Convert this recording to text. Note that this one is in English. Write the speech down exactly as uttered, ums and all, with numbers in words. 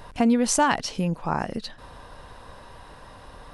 "Can you recite?" he inquired.